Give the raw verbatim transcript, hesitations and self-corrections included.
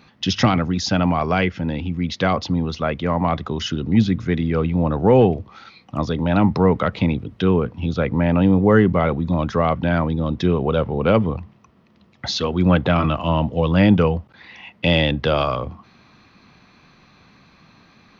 just trying to recenter my life. And then he reached out to me, was like, yo, I'm about to go shoot a music video. You want to roll? I was like, man, I'm broke. I can't even do it. He was like, man, don't even worry about it. We're going to drive down. We're going to do it, whatever, whatever. So we went down to um, Orlando, and uh,